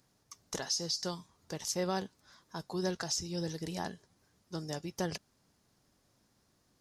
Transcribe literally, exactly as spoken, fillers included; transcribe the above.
Tras esto, Perceval acude al castillo del Grial, donde habita el rey.